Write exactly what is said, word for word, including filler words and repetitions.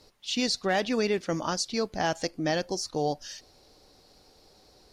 She has graduated from Osteopathic Medical School.